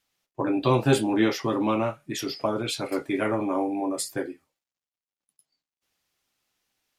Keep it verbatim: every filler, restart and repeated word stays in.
Por entonces murió su hermana y sus padres se retiraron a un monasterio.